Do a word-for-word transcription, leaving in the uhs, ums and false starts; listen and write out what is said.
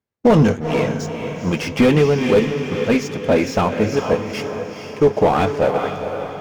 Wandering years, in which a journeyman went from place to place after his adventure to acquire further